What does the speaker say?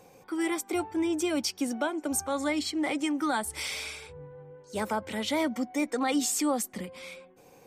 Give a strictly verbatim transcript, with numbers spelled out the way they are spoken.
Вы растрепанные девочки с бантом, сползающим на один глаз. Я воображаю, будто это мои сестры.